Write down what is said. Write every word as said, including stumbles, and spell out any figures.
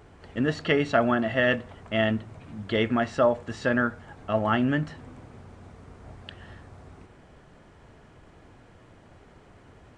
In this case, I went ahead and gave myself the center alignment.